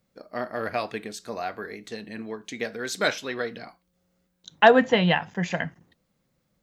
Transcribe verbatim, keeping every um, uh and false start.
are, are helping us collaborate and, and work together, especially right now. I would say, yeah, for sure.